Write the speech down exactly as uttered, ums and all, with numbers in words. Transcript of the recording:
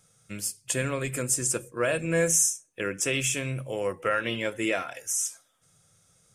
Symptoms generally consist of redness, irritation, or burning of the eyes.